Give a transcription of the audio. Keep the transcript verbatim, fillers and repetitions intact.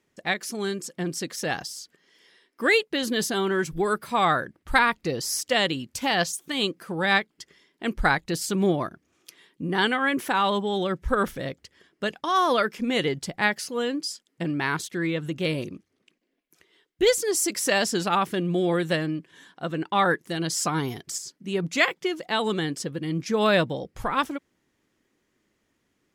excellence, and success. Great business owners work hard, practice, study, test, think, correct, and practice some more. None are infallible or perfect, but all are committed to excellence and mastery of the game. Business success is often more than of an art than a science. The objective elements of an enjoyable, profitable